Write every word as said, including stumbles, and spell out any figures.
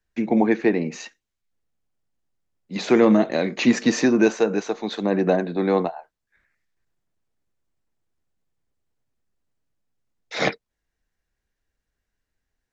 assim como referência. Isso, Leonardo, eu tinha esquecido dessa, dessa funcionalidade do Leonardo.